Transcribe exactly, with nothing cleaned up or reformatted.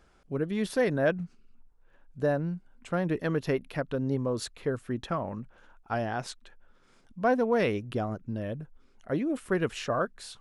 Whatever you say, Ned. Then, trying to imitate Captain Nemo's carefree tone, I asked, By the way, gallant Ned, are you afraid of sharks?